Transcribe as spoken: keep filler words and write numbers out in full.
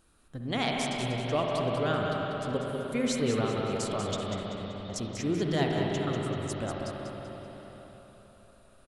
But next, he had dropped to the ground to look fiercely around at the astonished men as he drew the dagger which hung from his belt.